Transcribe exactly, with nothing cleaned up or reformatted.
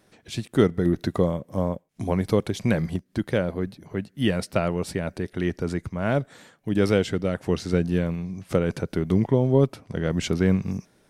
és így körbeültük a, a monitort, és nem hittük el, hogy, hogy ilyen Star Wars játék létezik már. Ugye az első Dark Forces egy ilyen felejthető dunklón volt, legalábbis az én